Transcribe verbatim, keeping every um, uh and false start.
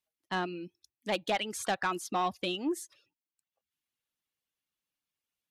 um, like getting stuck on small things.